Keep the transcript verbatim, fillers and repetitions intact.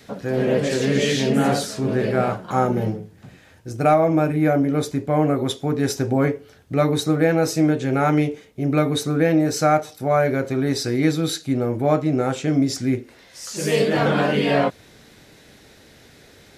Rešuj nas hudega. Amen. Zdrava Marija, milosti polna, Gospod je s teboj, blagoslovljena si med ženami in blagoslovljen je sad tvojega telesa, Jezus, ki nam vodi naše misli. Sveta Marija.